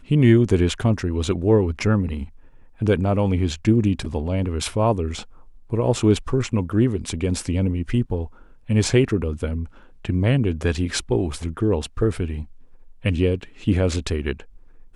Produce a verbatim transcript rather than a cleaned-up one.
He knew that his country was at war with Germany, and that not only his duty to the land of his fathers, but also his personal grievance against the enemy people and his hatred of them demanded that he expose the girl's perfidy. And yet he hesitated.